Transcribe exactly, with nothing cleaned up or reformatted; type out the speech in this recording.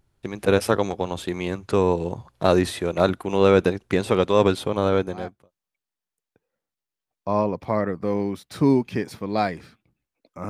Sí me interesa como conocimiento adicional que uno debe tener, pienso que toda persona debe tener. All a part of those toolkits for life.